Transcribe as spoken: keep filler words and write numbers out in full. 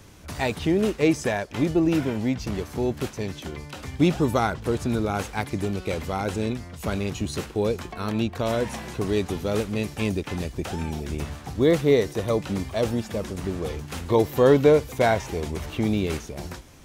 At CUNY A S A P, we believe in reaching your full potential. We provide personalized academic advising, financial support, Omni cards, career development, and a connected community. We're here to help you every step of the way. Go further, faster with CUNY A S A P.